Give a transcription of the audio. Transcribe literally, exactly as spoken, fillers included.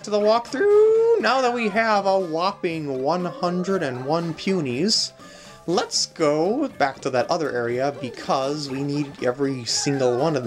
To the walkthrough, now that we have a whopping one hundred and one Punies, let's go back to that other area because we need every single one of